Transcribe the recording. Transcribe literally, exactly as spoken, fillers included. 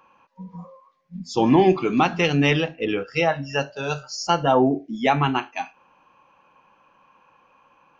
Son oncle maternel est le réalisateur Sadao Yamanaka.